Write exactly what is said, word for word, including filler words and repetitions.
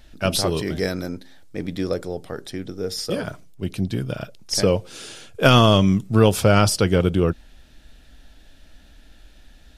Absolutely. Talk to you again and maybe do like a little part two to this. So. Yeah, we can do that. Okay. So um, real fast, I got to do our